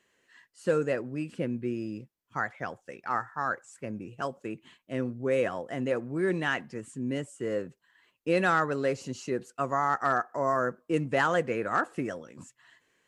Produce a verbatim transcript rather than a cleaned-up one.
so that we can be heart healthy. Our hearts can be healthy and well, and that we're not dismissive in our relationships of our, our or invalidate our feelings.